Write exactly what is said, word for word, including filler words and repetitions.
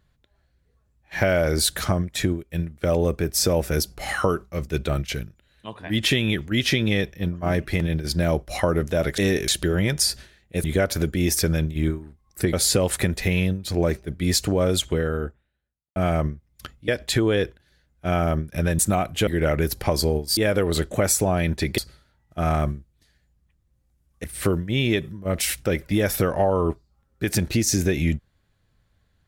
has come to envelop itself as part of the dungeon. Okay. Reaching reaching it, in my opinion, is now part of that experience. If you got to the beast and then you think self-contained like the beast was, where um, you get to it, um, and then it's not just figured out its puzzles. Yeah, there was a quest line to get. Um, for me, it much like yes, there are bits and pieces that you